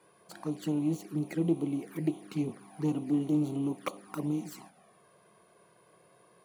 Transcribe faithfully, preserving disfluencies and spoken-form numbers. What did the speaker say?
Culture is incredibly addictive. Their buildings look amazing.